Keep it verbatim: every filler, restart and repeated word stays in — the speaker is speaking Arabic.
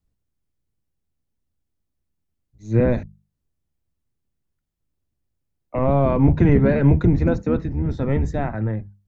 ازاي؟ اه، ممكن يبقى ممكن في ناس تبات اتنين وسبعين ساعة هناك.